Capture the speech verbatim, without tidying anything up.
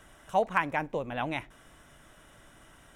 เขาผ่านการตรวจมาแล้วไง